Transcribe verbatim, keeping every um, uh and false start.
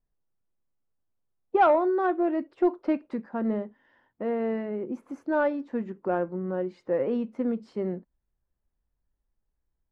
Ya onlar böyle çok tek tük hani e, istisnai çocuklar bunlar işte eğitim için.